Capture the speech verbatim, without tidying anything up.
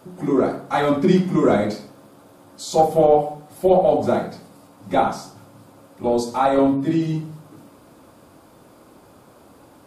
chloride, iron three chloride, sulfur four oxide gas plus iron three